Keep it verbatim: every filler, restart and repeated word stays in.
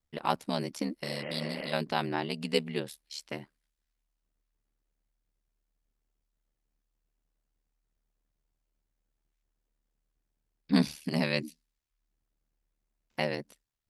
atman için e, yeni yöntemlerle gidebiliyorsun işte. Evet, evet.